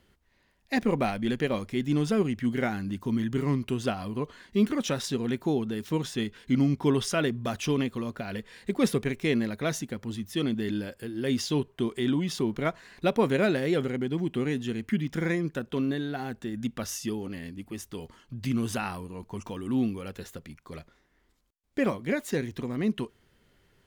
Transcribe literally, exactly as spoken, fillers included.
È probabile però che i dinosauri più grandi, come il brontosauro, incrociassero le code, forse in un colossale bacione cloacale, e questo perché nella classica posizione del lei sotto e lui sopra, la povera lei avrebbe dovuto reggere più di trenta tonnellate di passione di questo dinosauro col collo lungo e la testa piccola. Però, grazie al ritrovamento